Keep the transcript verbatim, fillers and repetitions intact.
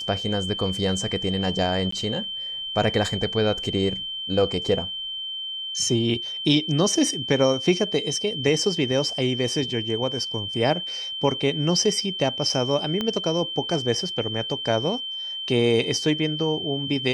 páginas de confianza que tienen allá en China para que la gente pueda adquirir lo que quiera. Sí, y no sé si, pero fíjate, es que de esos videos hay veces yo llego a desconfiar porque no sé si te ha pasado, a mí me ha tocado pocas veces, pero me ha tocado que estoy viendo un video.